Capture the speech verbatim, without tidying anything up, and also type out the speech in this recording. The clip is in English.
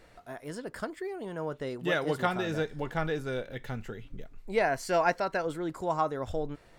Uh, is it a country? I don't even know what they. What yeah, is Wakanda, Wakanda is a Wakanda is a, a country. Yeah. Yeah. So I thought that was really cool how they were holding